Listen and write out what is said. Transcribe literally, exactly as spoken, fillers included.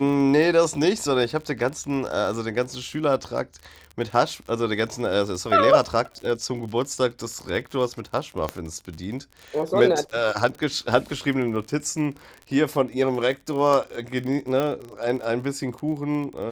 Nee, das nicht, sondern ich habe den ganzen, also den ganzen Schülertrakt mit Hasch, also den ganzen, äh, sorry, Lehrertrakt äh, zum Geburtstag des Rektors mit Haschmuffins bedient. Was soll mit äh, handgesch handgeschriebenen Notizen hier von ihrem Rektor, äh, ne, ein, ein bisschen Kuchen, äh,